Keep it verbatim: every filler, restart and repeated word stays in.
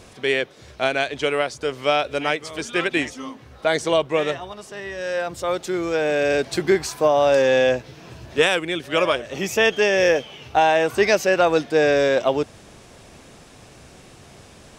to be here and uh, enjoy the rest of uh, the night's festivities. Thanks a lot, brother. Uh, I want to say uh, I'm sorry to uh, to Gugs for. Uh, yeah, we nearly forgot about him. He said, uh, I think I said I would. Uh, I would.